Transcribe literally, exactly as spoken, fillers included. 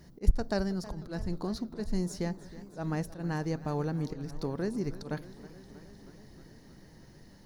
Esta tarde nos complacen con su presencia la maestra Nadia Paola Mireles Torres, directora